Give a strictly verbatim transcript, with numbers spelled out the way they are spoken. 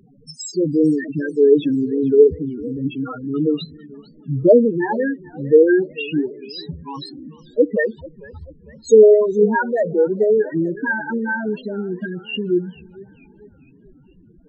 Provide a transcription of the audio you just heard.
still doing that calculation with Angel looking at a bunch of odd numbers. Doesn't matter, there she is. Awesome. Okay. So we have that data there, and we kind of, I mean, I understand we kind of cheated